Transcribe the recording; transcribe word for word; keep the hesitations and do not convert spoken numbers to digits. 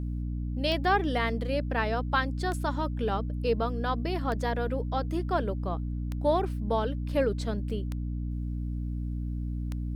ନେଦରଲ୍ୟାଣ୍ଡରେ ପ୍ରାୟ ପାଞ୍ଚଶହ କ୍ଲବ୍ ଏବଂ ନବେ ହଜାରରୁ ଅଧିକ ଲୋକ କୋର୍ଫବଲ୍ ଖେଳୁଛନ୍ତି ।